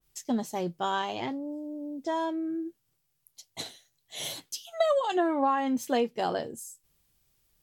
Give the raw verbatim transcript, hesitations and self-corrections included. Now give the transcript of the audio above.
just going to say bye. And um, do you know what an Orion slave girl is?